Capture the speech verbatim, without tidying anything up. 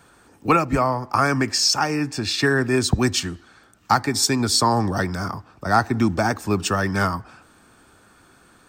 What up, y'all? I am excited to share this with you. I could sing a song right now. Like I could do backflips right now.